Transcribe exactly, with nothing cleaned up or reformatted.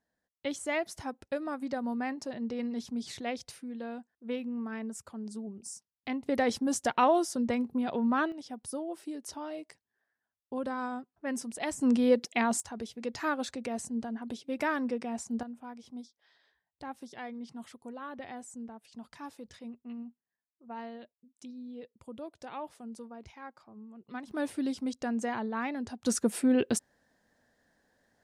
Ich selbst habe immer wieder Momente, in denen ich mich schlecht fühle wegen meines Konsums. Entweder ich misste aus und denke mir, oh Mann, ich habe so viel Zeug. Oder wenn es ums Essen geht, erst habe ich vegetarisch gegessen, dann habe ich vegan gegessen. Dann frage ich mich, darf ich eigentlich noch Schokolade essen? Darf ich noch Kaffee trinken? Weil die Produkte auch von so weit herkommen. Und manchmal fühle ich mich dann sehr allein und habe das Gefühl, es